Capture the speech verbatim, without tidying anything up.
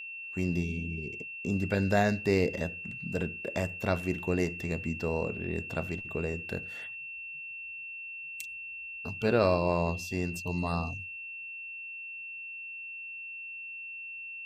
Quindi indipendente è, è tra virgolette, capito? Tra virgolette. Però sì, insomma,